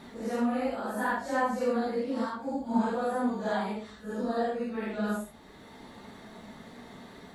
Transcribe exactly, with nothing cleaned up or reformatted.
त्याच्यामुळे सातच्या आत जेवण देखील हा खूप महत्त्वाचा मुद्दा आहे. जर तुम्हाला क्विक वेट लॉस